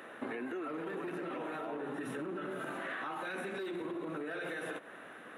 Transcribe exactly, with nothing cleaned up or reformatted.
రెండు చేశాను. ఆ క్యాసెట్లో ఇప్పుడు కొన్ని వేల క్యాసెట్